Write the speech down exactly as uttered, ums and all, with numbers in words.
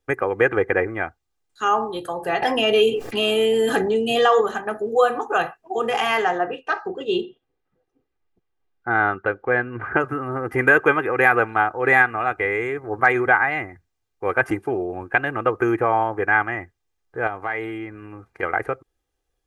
Mấy cậu có biết về cái đấy không nhỉ? Không, vậy cậu kể tao nghe đi, nghe hình như nghe lâu rồi thành ra cũng quên mất rồi. o đê a là là viết tắt của cái gì? À, tớ quên thì đỡ quên mất cái o đê a rồi, mà o đê a nó là cái vốn vay ưu đãi ấy, của các chính phủ các nước nó đầu tư cho Việt Nam ấy, tức là vay kiểu lãi suất